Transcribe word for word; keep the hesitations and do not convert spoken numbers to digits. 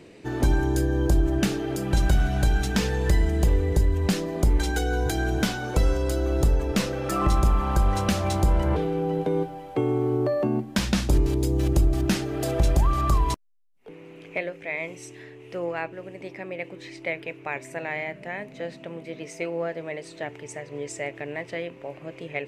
Hello friends, तो आप लोगों ने देखा मेरा कुछ इस टाइप के पार्सल आया था, जस्ट मुझे रिसीव हुआ तो मैंने सोचा आपके साथ मुझे शेयर करना चाहिए। बहुत ही हेल्प